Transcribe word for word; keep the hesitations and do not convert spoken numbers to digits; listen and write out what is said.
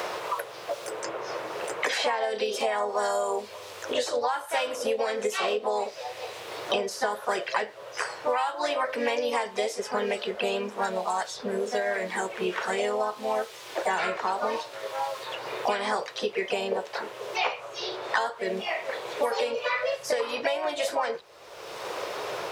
shadow detail low, just a lot of things you want to disable and stuff. Like, I probably recommend you have this. It's going to make your game run a lot smoother and help you play a lot more without any problems. It's going to help keep your game up, up and working. So you mainly just want